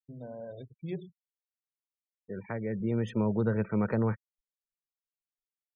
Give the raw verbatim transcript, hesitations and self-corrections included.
كتير. الحاجة دي مش موجودة غير في مكان واحد.